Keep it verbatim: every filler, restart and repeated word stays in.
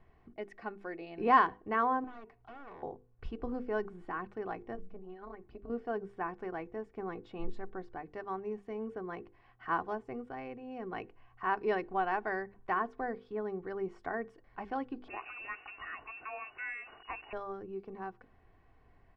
it's comforting. Yeah. Now I'm like, oh, people who feel exactly like this can heal. Like, people who feel exactly like this can, like, change their perspective on these things and, like, have less anxiety and, like, have, you know, like, whatever. That's where healing really starts. I feel like you can't feel you can have